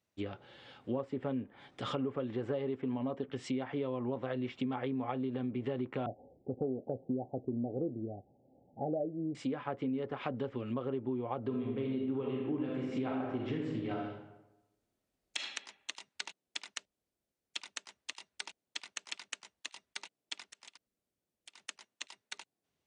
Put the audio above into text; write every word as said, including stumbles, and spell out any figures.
واصفا تخلف الجزائر في المناطق السياحية والوضع الاجتماعي، معللا بذلك تفوق السياحة المغربية. على أي سياحة يتحدث المغرب يعد من بين الدول الأولى في السياحة الجنسية.